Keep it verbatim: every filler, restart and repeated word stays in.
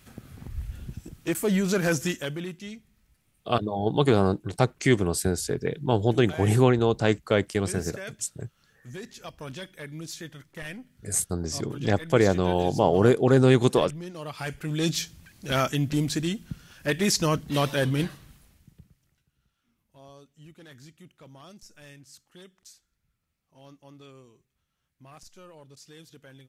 If a user has the ability, あの、まあ、けどあの卓球部の先生で、まあ本当にゴリゴリの体育会系の先生だったんですね。ですなんですよ。やっぱりあの、まあ俺、俺の言うことは、At least not not admin. Uh, you can execute commands and scripts on on the master or the slaves depending